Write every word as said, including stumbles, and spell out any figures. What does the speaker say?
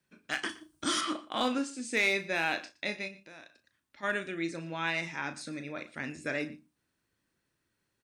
All this to say that I think that part of the reason why I have so many white friends is that I